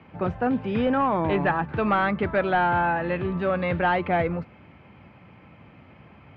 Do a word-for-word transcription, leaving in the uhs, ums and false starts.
Costantino. Esatto, ma anche per la, la religione ebraica e musulmana.